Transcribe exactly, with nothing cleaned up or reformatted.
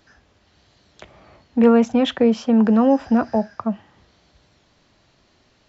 белоснежка и семь гномов на окко